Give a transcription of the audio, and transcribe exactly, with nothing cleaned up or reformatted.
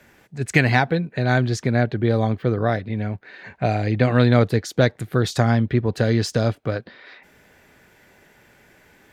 it's going to happen, and I'm just going to have to be along for the ride. You know, uh, you don't really know what to expect the first time people tell you stuff, but